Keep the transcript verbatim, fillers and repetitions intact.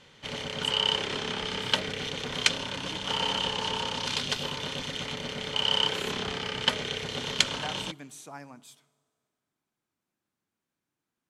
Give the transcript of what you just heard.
Perhaps even silenced.